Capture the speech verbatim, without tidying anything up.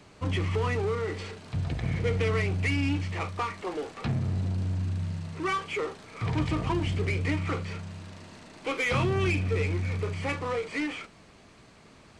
Bunch of fine words. If there ain't deeds to back them up. Rapture was supposed to be different. But the only thing that separates it